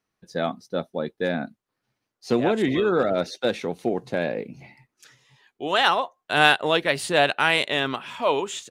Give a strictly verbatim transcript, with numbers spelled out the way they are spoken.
it's out and stuff like that. So yeah, what absolutely. Are your uh, special forte? Well, uh, like I said, I am host